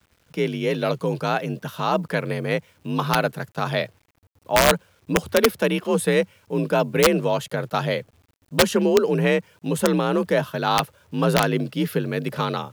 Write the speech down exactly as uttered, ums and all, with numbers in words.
کے لیے لڑکوں کا انتخاب کرنے میں مہارت رکھتا ہے اور مختلف طریقوں سے ان کا برین واش کرتا ہے، بشمول انہیں مسلمانوں کے خلاف مظالم کی فلمیں دکھانا۔